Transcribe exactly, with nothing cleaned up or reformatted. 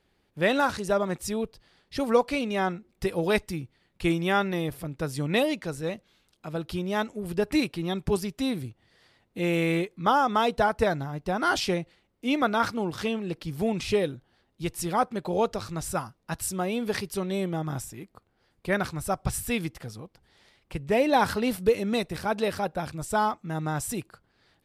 ואין לה אחיזה במציאות, שוב, לא כעניין תיאורטי, כעניין אה, פנטזיונרי כזה, אבל כעניין עובדתי, כעניין פוזיטיבי. אה, מה, מה הייתה הטענה? הטענה שאם אנחנו הולכים לכיוון של יצירת מקורות הכנסה עצמאיים וחיצוניים מהמעסיק, כן, הכנסה פסיבית כזאת, כדי להחליף באמת אחד לאחד את ההכנסה מהמעסיק